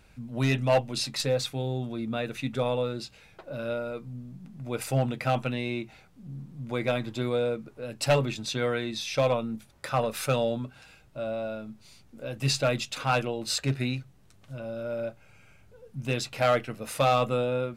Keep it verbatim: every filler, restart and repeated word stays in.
Weird Mob was successful. We made a few dollars. Uh, we've formed a company. We're going to do a, a television series shot on colour film, uh, at this stage titled Skippy. Uh, there's a character of a father.